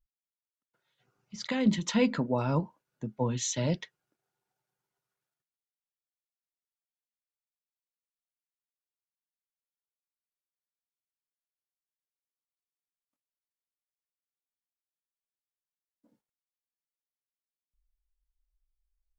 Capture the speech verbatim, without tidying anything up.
"It's going to take a while," the boy said.